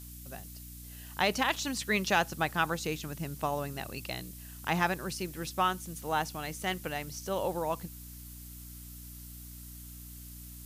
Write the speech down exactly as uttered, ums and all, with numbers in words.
event. I attached some screenshots of my conversation with him following that weekend. I haven't received a response since the last one I sent, but I'm still overall con-